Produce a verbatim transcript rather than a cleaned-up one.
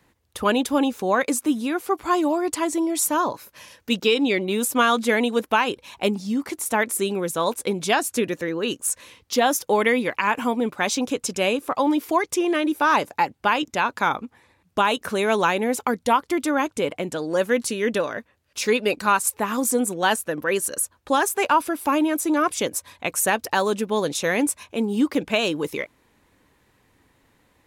twenty twenty-four is the year for prioritizing yourself. Begin your new smile journey with Byte, and you could start seeing results in just two to three weeks. Just order your at-home impression kit today for only fourteen ninety-five at byte dot com. Byte clear aligners are doctor-directed and delivered to your door. Treatment costs thousands less than braces. Plus, they offer financing options, accept eligible insurance, and you can pay with your